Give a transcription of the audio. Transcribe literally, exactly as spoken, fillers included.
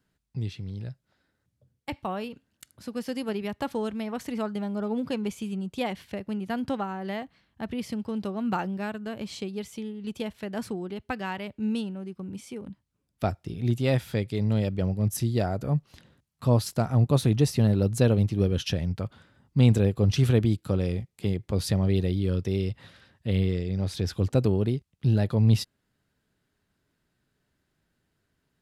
diecimila. E poi su questo tipo di piattaforme i vostri soldi vengono comunque investiti in E T F, quindi tanto vale aprirsi un conto con Vanguard e scegliersi l'E T F da soli e pagare meno di commissione. Infatti l'E T F che noi abbiamo consigliato costa, ha un costo di gestione dello zero virgola ventidue per cento, mentre con cifre piccole che possiamo avere io, te e i nostri ascoltatori, la commissione